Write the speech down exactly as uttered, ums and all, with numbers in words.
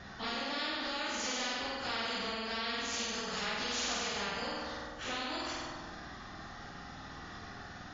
हनुमानगढ जिल्लाको कालीबंगान सिन्धु घाटी सभ्यताको प्रमुख